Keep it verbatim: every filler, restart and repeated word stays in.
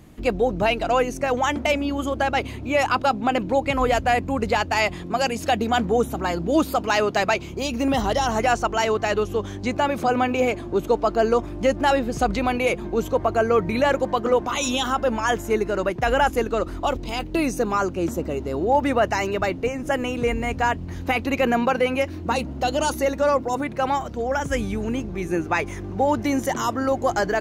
के बहुत भयंकर, और इसका वन टाइम यूज होता है भाई, ये आपका माने ब्रोकन हो जाता है, टूट जाता है, मगर इसका डिमांड बहुत सप्लाई बहुत सप्लाई होता है भाई। एक दिन में हजार हजार सप्लाई होता है दोस्तों। जितना भी फल मंडी है उसको पकड़ लो, जितना भी सब्जी मंडी है उसको पकड़ लो, डीलर को पकड़ लो भाई, यहाँ पे माल सेल करो भाई, तगड़ा सेल करो। और फैक्ट्री से माल कैसे खरीदे वो भी बताएंगे भाई, टेंशन नहीं लेने का, फैक्ट्री का नंबर देंगे भाई, तगड़ा सेल करो और प्रॉफिट कमाओ। थोड़ा सा यूनिक बिजनेस भाई, बहुत दिन से आप लोग को अदरक